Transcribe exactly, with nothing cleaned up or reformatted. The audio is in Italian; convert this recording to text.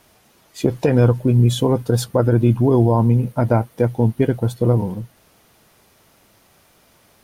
Si ottennero quindi solo tre squadre di due uomini adatte a compiere questo lavoro.